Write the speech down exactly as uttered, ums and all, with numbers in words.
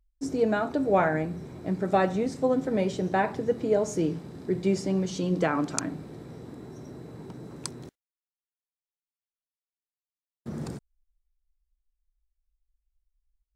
the amount of wiring and provide useful information back to the P L C, reducing machine downtime.